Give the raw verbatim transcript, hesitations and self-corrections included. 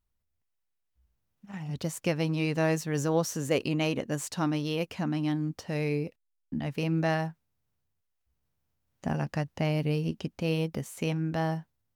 No, just giving you those resources that you need at this time of year coming into November, Talakatere, Kite, December,